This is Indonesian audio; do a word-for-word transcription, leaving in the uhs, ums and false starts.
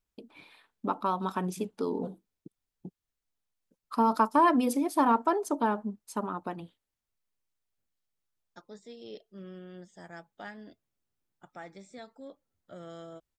bakal makan di situ. Kalau kakak biasanya sarapan suka sama apa nih? Aku sih mm, sarapan apa aja sih aku eh,